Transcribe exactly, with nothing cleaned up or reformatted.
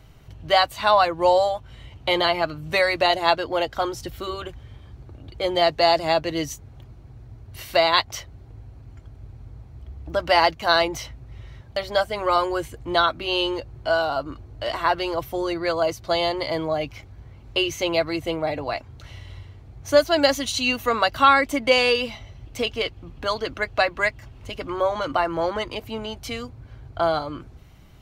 that's how I roll, and I have a very bad habit when it comes to food, and that bad habit is fat, the bad kind. There's nothing wrong with not being, um, having a fully realized plan and like acing everything right away. So that's my message to you from my car today. Take it, build it brick by brick, take it moment by moment if you need to. Um,